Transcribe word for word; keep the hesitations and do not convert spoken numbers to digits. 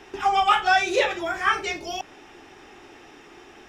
เอามาวัดเลยเหี้ยมันอยู่ข้างๆเตียงกู